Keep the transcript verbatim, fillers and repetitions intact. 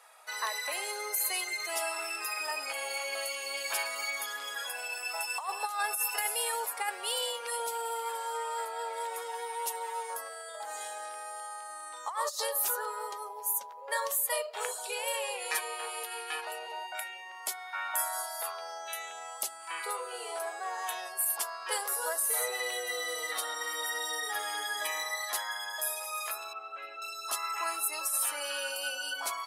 Adeus então, clamei. Oh, mostra-me o caminho. Oh, Jesus, não sei porquê. Tu me amas tanto assim. Pois eu sei